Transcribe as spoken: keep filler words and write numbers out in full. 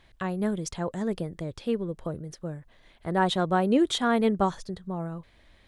I noticed how elegant their table appointments were, and I shall buy new china in Boston tomorrow.